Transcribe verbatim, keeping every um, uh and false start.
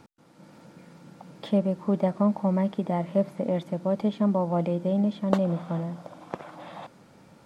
که به کودکان کمکی در حفظ ارتباطشان با والدینشان نمی‌کند.